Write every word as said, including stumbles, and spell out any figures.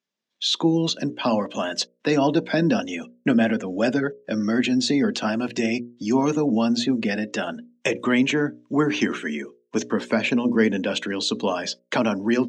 Schools and power plants, they all depend on you. No matter the weather, emergency, or time of day, you're the ones who get it done. At Grainger, we're here for you. With professional-grade industrial supplies, count on real